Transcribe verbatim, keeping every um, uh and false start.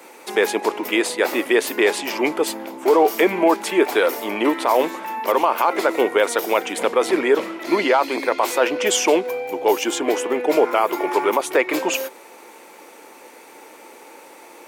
S B S em português e a T V S B S juntas foram ao Enmore Theatre, em Newtown, para uma rápida conversa com o artista brasileiro no hiato entre a passagem de som, no qual Gil se mostrou incomodado com problemas técnicos,